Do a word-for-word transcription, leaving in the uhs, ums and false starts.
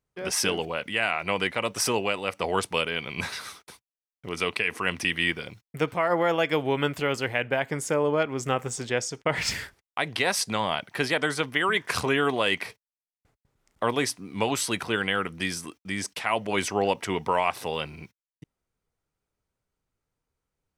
the yes, silhouette. Yeah, no, they cut out the silhouette, left the horse butt in, and it was okay for M T V then. The part where like a woman throws her head back in silhouette was not the suggestive part? I guess not. Because, yeah, there's a very clear, like, or at least mostly clear narrative. These these cowboys roll up to a brothel and